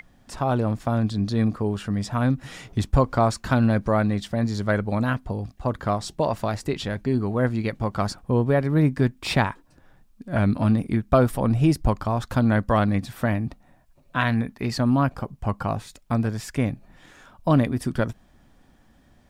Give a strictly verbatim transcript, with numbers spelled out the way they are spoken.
entirely on phones and Zoom calls from his home. His podcast, Conan O'Brien Needs Friends, is available on Apple Podcasts, Spotify, Stitcher, Google, wherever you get podcasts. Well, we had a really good chat um, on both on his podcast, Conan O'Brien Needs a Friend, and it's on my podcast, Under the Skin. On it, we talked about